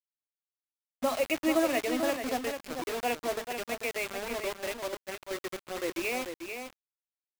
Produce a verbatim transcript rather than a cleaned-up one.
No, es que te digo la verdad, yo nunca le puse atención, yo nunca le puse atención, yo me quedé en uno, dos, tres, cuatro, cinco, yo me como de diez,